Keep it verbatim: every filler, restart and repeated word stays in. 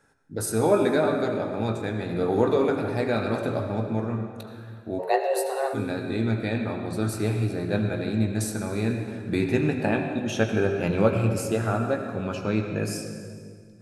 بس هو اللي جه اجر الاهرامات، فاهم يعني. وبرضه اقول لك على حاجه، انا رحت الاهرامات مره، وبجد مستغرب ان قد ايه مكان او مزار سياحي زي ده لملايين الناس سنويا بيتم التعامل فيه بالشكل ده. يعني واجهه السياحه عندك هم شويه ناس